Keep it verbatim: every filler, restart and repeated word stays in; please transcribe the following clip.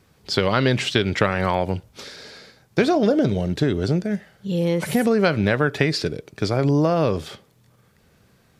So I'm interested in trying all of them. There's a lemon one too, isn't there? Yes. I can't believe I've never tasted it because I love